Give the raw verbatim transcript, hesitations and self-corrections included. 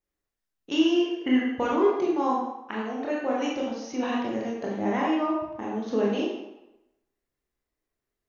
Y l- por último, algún recuerdito, no sé si vas a querer entregar algo, algún souvenir.